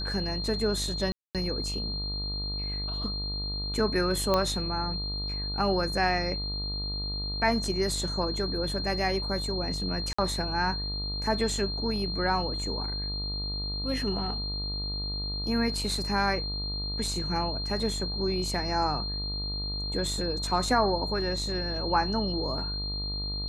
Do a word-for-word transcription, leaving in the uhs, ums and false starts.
可能这就是真正的友情。就比如说什么，呃，我在班级里的时候，就比如说大家一块去玩什么跳绳啊，他就是故意不让我去玩。为什么？因为其实他不喜欢我，他就是故意想要就是嘲笑我或者是玩弄我。